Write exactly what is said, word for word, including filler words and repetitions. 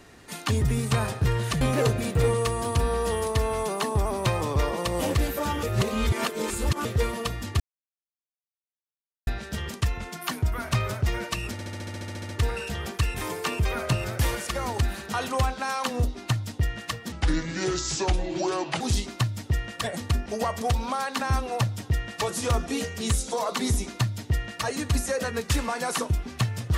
Ibiza, Ibido. Every family is on my door. Let's go. Alone now. In there somewhere bougie. Wapumanango. But your beat is for busy. Are you busy than the gym and your